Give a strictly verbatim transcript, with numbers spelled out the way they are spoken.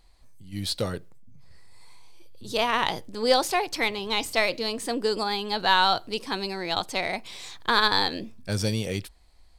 you start. Yeah, the wheels start turning. I start doing some Googling about becoming a realtor. Um, As any age